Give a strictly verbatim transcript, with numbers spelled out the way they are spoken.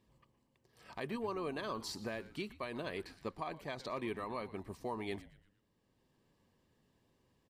I do want to announce that Geek by Night, the podcast audio drama I've been performing in